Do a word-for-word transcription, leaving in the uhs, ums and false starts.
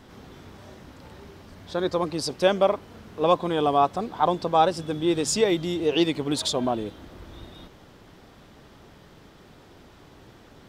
shan iyo tobankii September laba kun iyo labaatan xarunta baarista dambiyada C I D ee ciidanka booliska Soomaaliyeed